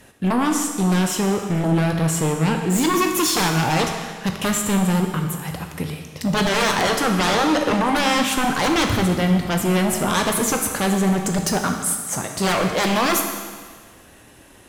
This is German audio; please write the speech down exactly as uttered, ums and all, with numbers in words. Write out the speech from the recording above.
Luis Ignacio Lula da Silva, siebenundsiebzig Jahre alt, hat gestern seinen Amtseid abgelegt. Der neue Alte, weil Lula ja schon einmal Präsident Brasiliens war, das ist jetzt quasi seine dritte Amtszeit. Ja, und er löst